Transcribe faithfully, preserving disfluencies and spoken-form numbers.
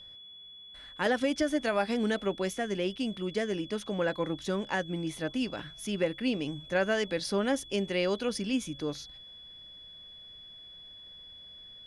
A la fecha se trabaja en una propuesta de ley que incluya delitos como la corrupción administrativa, cibercrimen, trata de personas, entre otros ilícitos.